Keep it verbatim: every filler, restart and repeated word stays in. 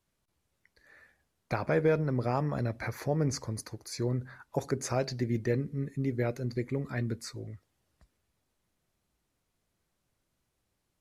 Dabei werden im Rahmen einer Performance-Konstruktion auch gezahlte Dividenden in die Wertentwicklung einbezogen.